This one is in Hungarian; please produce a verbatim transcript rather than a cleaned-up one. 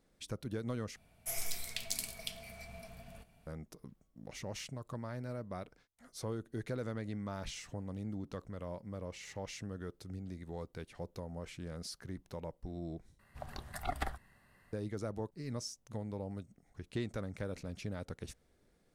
És tehát ugye nagyon a sasnak a minere, bár szóval ők, ők eleve megint más honnan indultak, mert a, mert a sas mögött mindig volt egy hatalmas ilyen script alapú, de igazából én azt gondolom, hogy, hogy kénytelen, kelletlen csináltak egy